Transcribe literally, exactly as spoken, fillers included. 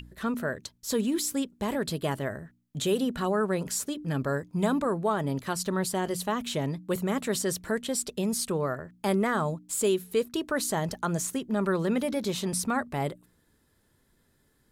comfort, so you sleep better together. J D Power ranks Sleep Number number one in customer satisfaction with mattresses purchased in-store. And now, save fifty percent on the Sleep Number Limited Edition Smart Bed.